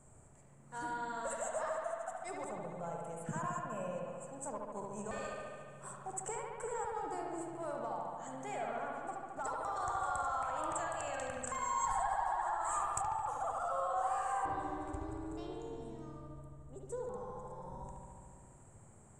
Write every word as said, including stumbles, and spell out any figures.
아 일본에서 뭔가 이렇게 사랑에 상처받고 이거 어떡해? 그냥 한번 되고 싶어요 막 안 돼요. 막 나와 인정해요 인정. 미투.